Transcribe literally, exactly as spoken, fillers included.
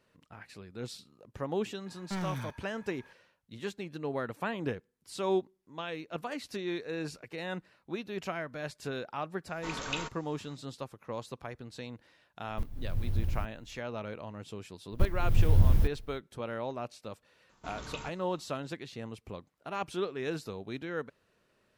Actually, there's promotions and stuff aplenty. You just need to know where to find it. So my advice to you is, again, we do try our best to advertise any promotions and stuff across the piping scene. Um, yeah, we do try and share that out on our socials. So the Big Rab Show on Facebook, Twitter, all that stuff. Uh, so I know it sounds like a shameless plug. It absolutely is, though. We do our best.